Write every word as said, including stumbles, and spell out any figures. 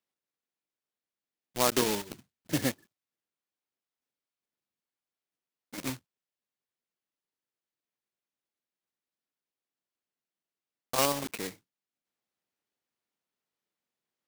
Waduh. Mhm. Oke.